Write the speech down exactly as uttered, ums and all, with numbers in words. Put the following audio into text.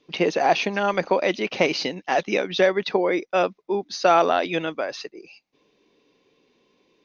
his astronomical education at the Observatory of Uppsala University.